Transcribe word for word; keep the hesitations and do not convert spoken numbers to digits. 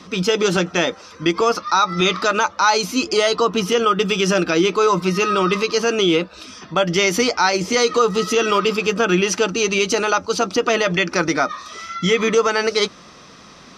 पीछे भी हो सकता है, बिकॉज आप वेट करना आई सी ए आई को ऑफिशियल नोटिफिकेशन का। ये कोई ऑफिशियल नोटिफिकेशन नहीं है, बट जैसे ही आई सी ए आई को ऑफिशियल नोटिफिकेशन रिलीज़ करती है तो ये चैनल आपको सबसे पहले अपडेट कर देगा। ये वीडियो बनाने का एक